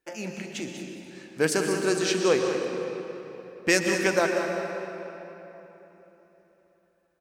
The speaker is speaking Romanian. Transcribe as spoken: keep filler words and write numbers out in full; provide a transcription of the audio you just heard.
implicit. Versetul treizeci și doi. Pentru că dacă